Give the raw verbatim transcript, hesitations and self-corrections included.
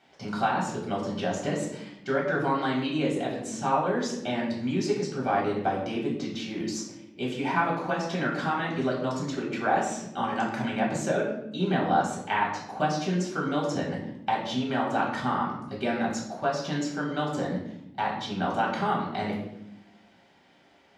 In class with Milton Justice, Director of Online Media is Evan Solers, and music is provided by David DeJuice. If you have a question or comment you'd like Milton to address on an upcoming episode, email us at questions for milton at gmail dot com. Again, that's questions for milton at gmail dot com. And